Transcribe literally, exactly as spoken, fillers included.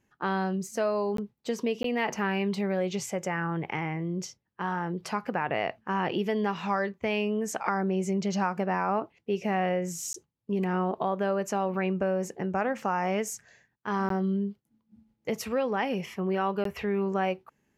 Um, so just making that time to really just sit down and um, talk about it. Uh, even the hard things are amazing to talk about because, you know, although it's all rainbows and butterflies, um, it's real life and we all go through like